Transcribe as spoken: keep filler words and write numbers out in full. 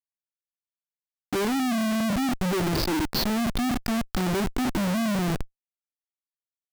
Era miembro de la selección turca piloto y número